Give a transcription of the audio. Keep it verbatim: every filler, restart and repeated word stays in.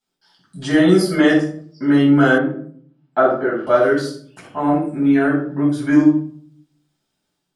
Janice met Mayman at her father's home near Brooksville.